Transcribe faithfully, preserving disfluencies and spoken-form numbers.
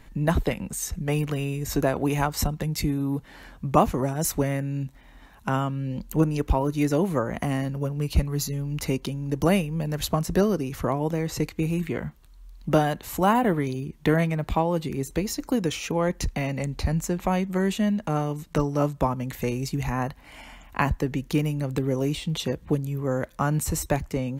nothings, mainly so that we have something to buffer us when um, when the apology is over and when we can resume taking the blame and the responsibility for all their sick behavior. But flattery during an apology is basically the short and intensified version of the love bombing phase you had at the beginning of the relationship when you were unsuspecting